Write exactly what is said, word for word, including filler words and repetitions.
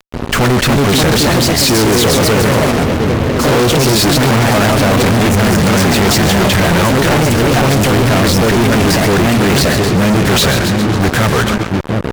twenty-two percent serious or closed cases twenty-five thousand eight hundred nine cases return outcome twenty-three thousand eight hundred forty-three, ninety percent recovered.